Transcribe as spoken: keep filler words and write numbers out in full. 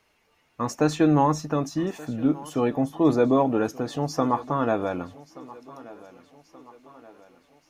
Un stationnement incitatif de serait construit aux abords de la station Saint-Martin à Laval.